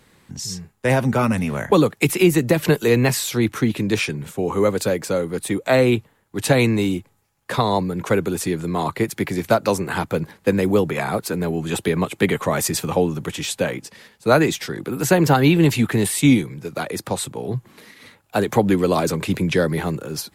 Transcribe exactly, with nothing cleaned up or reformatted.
Mm. They haven't gone anywhere. Well, look, it is a definitely a necessary precondition for whoever takes over to, A, retain the calm and credibility of the markets, because if that doesn't happen, then they will be out and there will just be a much bigger crisis for the whole of the British state. So that is true. But at the same time, even if you can assume that that is possible, and it probably relies on keeping Jeremy Hunt as